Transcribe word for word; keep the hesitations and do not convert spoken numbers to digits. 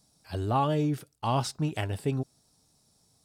A live Ask Me Anything